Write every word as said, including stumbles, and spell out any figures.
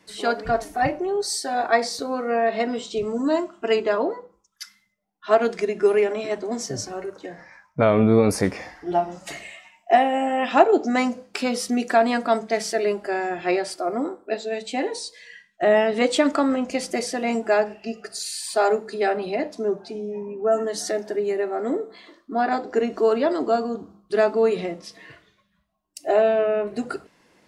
Shortcut fight news. Uh, aisyr uh, hemishti mumeng Bredaum. Harut Grigoriani het ons is Harut ja. Laam doen ons ik. Laam. Harut men kes mikanian kam tesselink hayastanum. Is weet je eens? Weet je kan men kes tesselink gikt Sarukiani het multi wellness center Yerevanum. Maar at Grigorian ugagu dragoi het. Duk